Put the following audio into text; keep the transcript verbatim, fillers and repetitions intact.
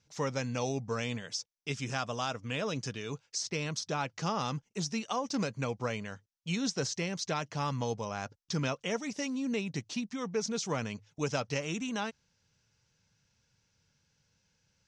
for the no-brainers. If you have a lot of mailing to do, Stamps dot com is the ultimate no-brainer. Use the Stamps dot com mobile app to mail everything you need to keep your business running with up to eighty-nine...